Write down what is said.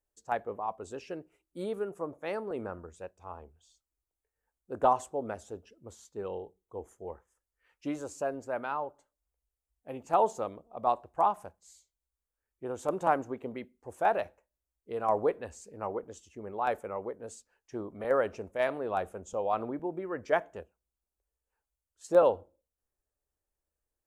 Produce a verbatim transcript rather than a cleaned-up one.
type of opposition, even from family members at times, the gospel message must still go forth. Jesus sends them out, and he tells them about the prophets. You know, sometimes we can be prophetic in our witness, in our witness to human life, in our witness to marriage and family life and so on. We will be rejected. Still,